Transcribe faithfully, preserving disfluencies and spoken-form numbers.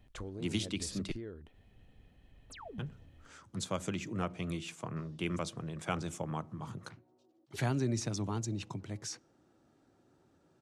die wichtigsten Themen. Und zwar völlig unabhängig von dem, was man in Fernsehformaten machen kann. Fernsehen ist ja so wahnsinnig komplex.